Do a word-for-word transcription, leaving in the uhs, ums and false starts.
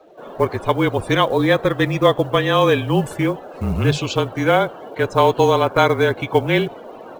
porque está muy emocionado. Hoy ha venido acompañado del nuncio uh-huh. de su santidad, que ha estado toda la tarde aquí con él,